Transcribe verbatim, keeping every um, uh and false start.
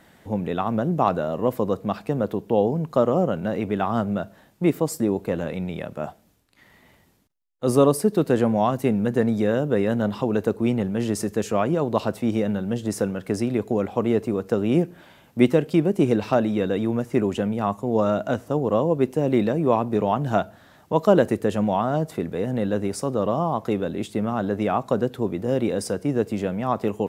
هم للعمل بعد أن رفضت محكمة الطعون قرار النائب العام بفصل وكلاء النيابة. أصدرت ست تجمعات مدنية بيانا حول تكوين المجلس التشريعي أوضحت فيه أن المجلس المركزي لقوى الحرية والتغيير بتركيبته الحالية لا يمثل جميع قوى الثورة وبالتالي لا يعبر عنها. وقالت التجمعات في البيان الذي صدر عقب الاجتماع الذي عقدته بدار أساتذة جامعة الخرطوم